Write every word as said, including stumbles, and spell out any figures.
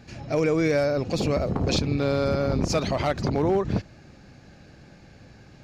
اولويه القصوى باش نصلحوا حركه المرور.